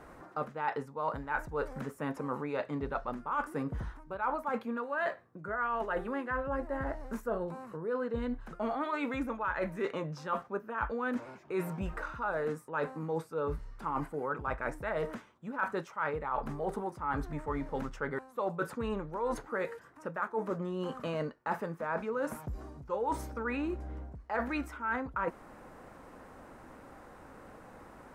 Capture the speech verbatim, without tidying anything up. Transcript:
of that as well, and that's what the Santa Maria ended up unboxing. But I was like, you know what, girl, like, you ain't got it like that, so reel it in. The only reason why I didn't jump with that one is because, like most of Tom Ford, like I said, you have to try it out multiple times before you pull the trigger. So between Rose Prick, Tobacco Vanille, and Effin' Fabulous, those three, every time I